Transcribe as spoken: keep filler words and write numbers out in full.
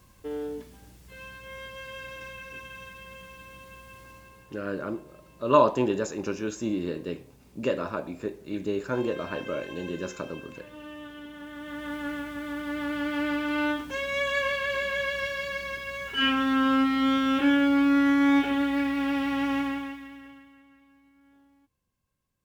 ya I'm a lot of thing they just introduce see if they get the hype, if they can't get the hype right then they just cut the project.